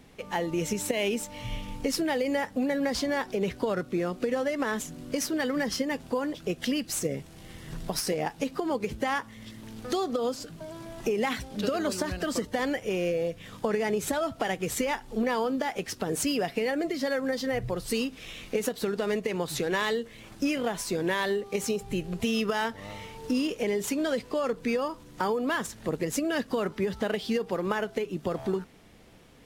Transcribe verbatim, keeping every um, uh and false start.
al dieciséis, es una luna, una luna llena en Escorpio, pero además es una luna llena con eclipse. O sea, es como que está todos, el ast todos los astros están eh, organizados para que sea una onda expansiva. Generalmente ya la luna llena de por sí es absolutamente emocional, irracional, es instintiva. Y en el signo de Escorpio aún más, porque el signo de Escorpio está regido por Marte y por Plutón.